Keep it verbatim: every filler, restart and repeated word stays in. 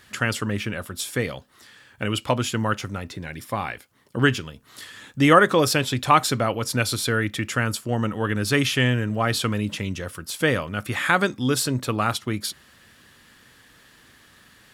transformation efforts fail. And it was published in March of nineteen ninety-five, originally. The article essentially talks about what's necessary to transform an organization and why so many change efforts fail. Now, if you haven't listened to last week's